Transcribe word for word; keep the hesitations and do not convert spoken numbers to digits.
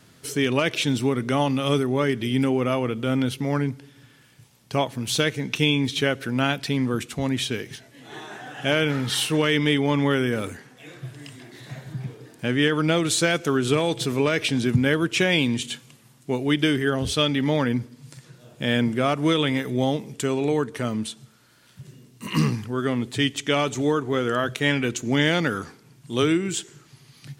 If the elections would have gone the other way, do you know what I would have done this morning? Taught from Second Kings chapter nineteen, verse twenty-six. That didn't sway me one way or the other. Have you ever noticed that? The results of elections have never changed what we do here on Sunday morning. And God willing, it won't until the Lord comes. We're going to teach God's Word whether our candidates win or lose.